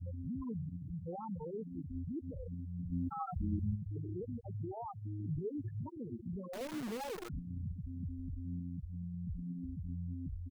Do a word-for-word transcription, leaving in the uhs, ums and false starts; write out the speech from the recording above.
the new collaboration people, uh, in that block, they claim their own words.